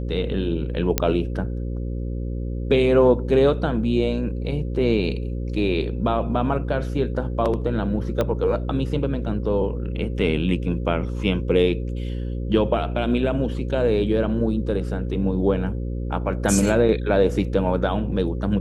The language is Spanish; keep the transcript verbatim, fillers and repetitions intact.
este, el, el vocalista. Pero creo también este, que va, va a marcar ciertas pautas en la música, porque a mí siempre me encantó este, Linkin Park. Siempre, yo, para, para mí la música de ellos era muy interesante y muy buena. Aparte también la Sí. de, la de System of a Down me gusta mucho.